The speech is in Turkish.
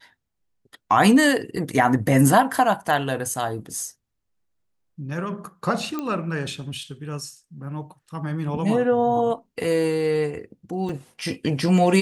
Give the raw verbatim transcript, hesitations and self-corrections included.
Aynı yani benzer karakterlere sahibiz. Nero kaç yıllarında yaşamıştı? Biraz ben o tam emin olamadım. Nero e, bu C-